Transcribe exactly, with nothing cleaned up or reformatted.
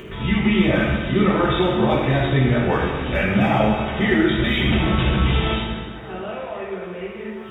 U B N, Universal Broadcasting Network. And now, here's Steve.